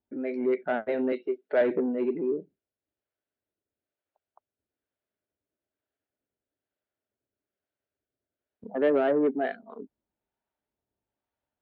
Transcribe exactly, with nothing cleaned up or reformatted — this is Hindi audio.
करने के लिए, खाने और नई चीज ट्राई करने के लिए। अरे भाई मैं